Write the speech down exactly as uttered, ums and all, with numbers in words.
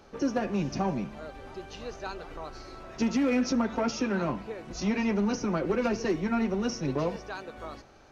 What does that mean? Tell me. Uh, did Jesus die on the cross? Did you answer my question or no? So you didn't even listen to my... What did I say? You're not even listening, bro. Did Jesus die on the cross?